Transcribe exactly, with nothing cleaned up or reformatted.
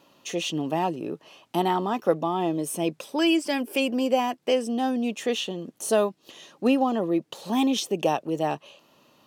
nutritional value, and our microbiome is saying, please don't feed me that, there's no nutrition. So we want to replenish the gut with our